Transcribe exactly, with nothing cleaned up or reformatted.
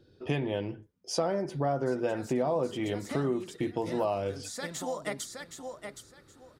opinion, science rather than theology improved people's lives. Sexual ex- sexual ex- sexual